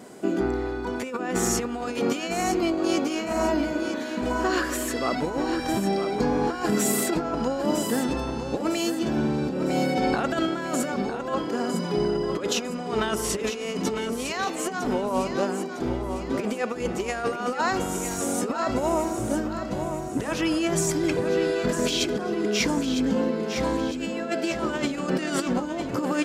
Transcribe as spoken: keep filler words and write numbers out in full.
Ты восьмой день недели. Ах, свобода, ах, свобода. У меня одна забота. Почему на свете нет завода, где бы делалась свобода? Даже если, как считал ученый, ее делают из буквы